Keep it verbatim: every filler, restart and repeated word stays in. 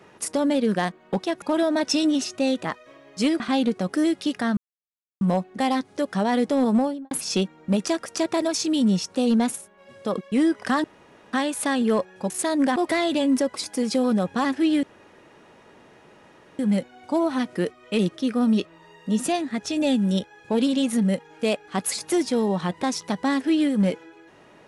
勤めるが、お客心待ちにしていた。じゅう入ると空気感もガラッと変わると思いますし、めちゃくちゃ楽しみにしています。というか、開催を国産がごかい連続出場のパーフューム、紅白へ意気込み。にせんはちねんにポリリズムで初出場を果たしたパーフューム。